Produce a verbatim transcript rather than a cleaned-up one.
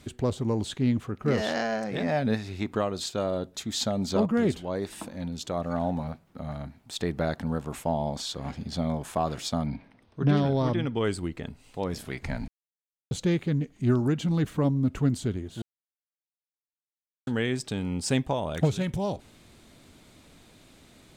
plus a little skiing for Chris. Yeah, yeah. yeah. And he brought his uh, two sons up. Oh, great. His wife and his daughter Alma uh, stayed back in River Falls, so he's on a little father-son. We're, now, doing, a, we're um, doing a boys' weekend. Boys' weekend. Mistaken, you're originally from the Twin Cities. I'm raised in Saint Paul, actually. Oh, Saint Paul.